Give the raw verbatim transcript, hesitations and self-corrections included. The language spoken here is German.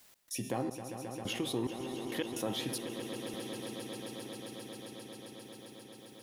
Sie dann Verschlussung, Krebs an Schiedsrichter.